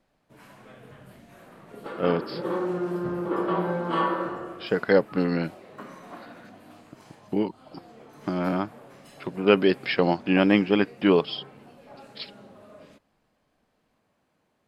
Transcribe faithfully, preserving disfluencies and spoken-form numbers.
Evet. Şaka yapmıyorum ya. Bu ha, çok güzel bir etmiş ama. Dünyanın en güzel eti diyorlar.